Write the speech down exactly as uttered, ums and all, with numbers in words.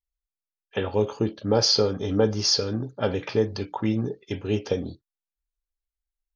Elle recrute Mason et Madison avec l'aide de Quinn et Brittany.